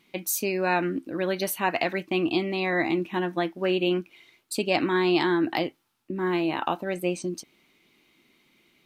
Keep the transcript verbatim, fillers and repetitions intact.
to um, really just have everything in there and kind of like waiting to get my um, I, my authorization to